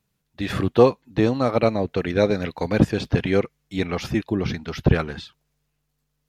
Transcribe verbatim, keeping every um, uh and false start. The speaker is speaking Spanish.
Disfrutó de una gran autoridad en el comercio exterior y en los círculos industriales.